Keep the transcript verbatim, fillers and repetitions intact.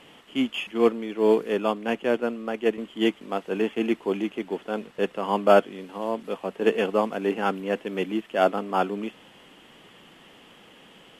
هیچ جرمی رو اعلام نکردن مگر اینکه یک مسئله خیلی کلی که گفتن اتهام بر اینها به خاطر اقدام علیه امنیت ملی است که الان معلوم نیست